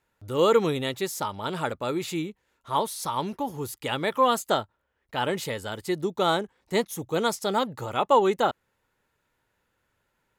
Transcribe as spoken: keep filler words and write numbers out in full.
दर म्हयन्याचें सामान हाडपाविशीं हांव सामको हुस्क्यामेकळो आसतां, कारण शेजारचें दुकान तें चुकनासतना घरा पावयता.